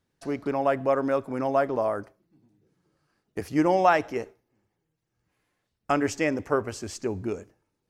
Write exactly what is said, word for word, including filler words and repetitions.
week we don't like buttermilk and we don't like lard. If you don't like it, understand the purpose is still good.